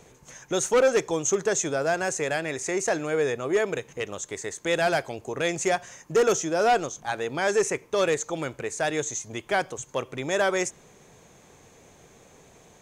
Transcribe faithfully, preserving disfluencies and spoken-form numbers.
Los foros de consulta ciudadana serán el seis al nueve de noviembre, en los que se espera la concurrencia de los ciudadanos, además de sectores como empresarios y sindicatos. Por primera vez